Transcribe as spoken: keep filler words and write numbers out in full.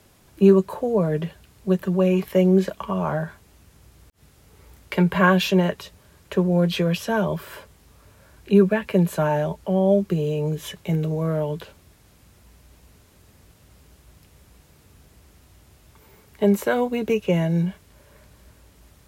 You accord with the way things are. Compassionate towards yourself, you reconcile all beings in the world. And so we begin